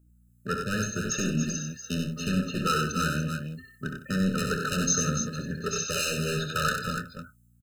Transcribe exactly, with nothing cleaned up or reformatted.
Replace the T's seen Tim Tebow's name with any other consonant to give the Star Wars character.